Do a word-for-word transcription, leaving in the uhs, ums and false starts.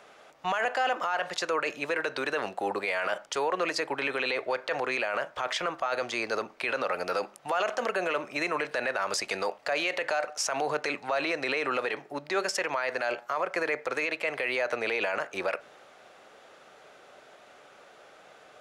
മഴക്കാലം ആരംഭിച്ചതോടെ ഇവരുടെ ദുരിതവും കൂടുകയാണ്. ചോർന്നൊലിച്ച കുടിലുകളിലെ ഒറ്റമുറിയിലാണ് ഭക്ഷണം പാകം ചെയ്യുന്നതും കിടന്നുറങ്ങുന്നതും. വളർത്തുമൃഗങ്ങളും ഇതിനുള്ളിൽ തന്നെ താമസിക്കുന്നു. കയ്യേറ്റക്കാർ സമൂഹത്തിൽ വലിയ നിലയിലുള്ളവരും ഉദ്യോഗസ്ഥരുമായതിനാൽ അവർക്കെതിരെ പ്രതികരിക്കാൻ കഴിയാത്ത നിലയിലാണ് ഇവർ.